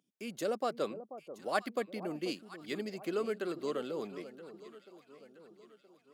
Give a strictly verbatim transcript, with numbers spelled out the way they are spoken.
ఈ జలపాతం వాటిపట్టి నుండి ఎనిమిది కిలోమీటర్ల దూరంలో ఉంది.